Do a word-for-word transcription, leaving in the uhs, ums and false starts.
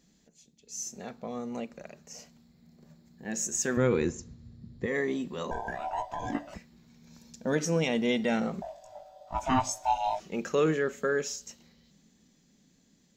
That should just snap on like that. As the servo is very well. Originally I did um, test the enclosure first,